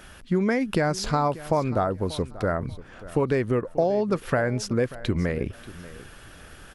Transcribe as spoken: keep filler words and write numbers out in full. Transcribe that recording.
You may guess how fond I was of them, for they were all the friends left to me.